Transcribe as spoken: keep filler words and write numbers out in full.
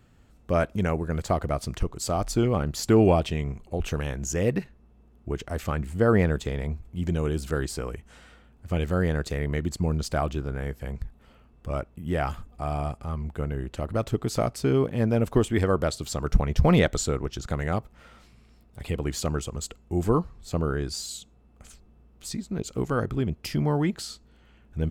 But, you know, we're going to talk about some tokusatsu. I'm still watching Ultraman Z, which I find very entertaining, even though it is very silly. I find it very entertaining. Maybe it's more nostalgia than anything. But, yeah, uh, I'm going to talk about tokusatsu. And then, of course, we have our Best of Summer twenty twenty episode, which is coming up. I can't believe summer's almost over. Summer is... Season is over, I believe, in two more weeks. And then